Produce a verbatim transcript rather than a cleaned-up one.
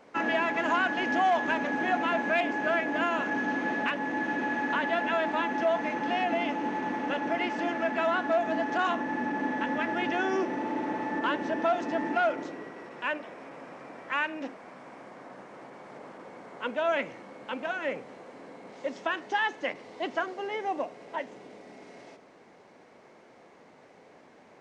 I mean, I can hardly talk. I can feel my face going down. And I don't know if I'm talking clearly, but pretty soon we'll go up over the top. And when we do, I'm supposed to float. And, and, I'm going, I'm going. It's fantastic. It's unbelievable. I,